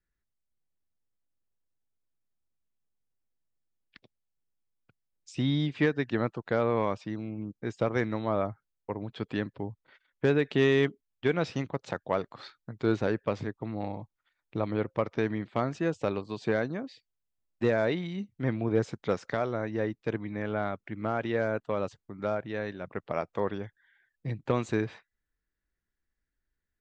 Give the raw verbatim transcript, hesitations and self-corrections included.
Sí, fíjate que me ha tocado así un, estar de nómada por mucho tiempo. Fíjate que yo nací en Coatzacoalcos, entonces ahí pasé como la mayor parte de mi infancia hasta los doce años. De ahí me mudé a Tlaxcala y ahí terminé la primaria, toda la secundaria y la preparatoria. Entonces,